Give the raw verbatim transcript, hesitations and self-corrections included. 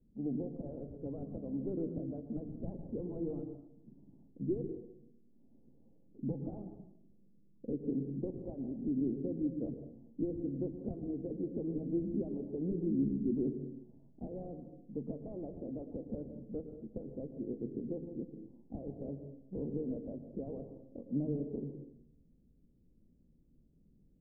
глубокая экскаватором вырыта до на счастье мое. Дед бока этим досками били, забито. Если бы досками не забито, мне бы из ямы-то не вывести бы. А я докаталась, а так это доски, такие эти доски, а это половина так села на эту